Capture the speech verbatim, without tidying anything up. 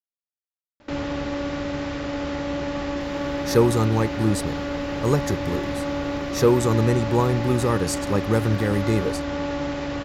Shows on white bluesmen, electric blues. Shows on the many blind blues artists like Reverend Gary Davis.